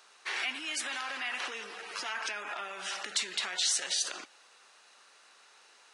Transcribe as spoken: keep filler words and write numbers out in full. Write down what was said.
And he has been automatically clocked out of the two-touch system.